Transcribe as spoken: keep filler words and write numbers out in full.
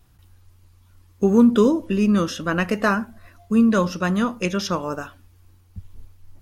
Ubuntu Linux banaketa Windows baino erosoagoa da.